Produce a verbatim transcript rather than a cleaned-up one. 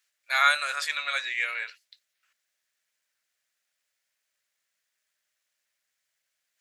Ah, no, esa sí no me la llegué a ver.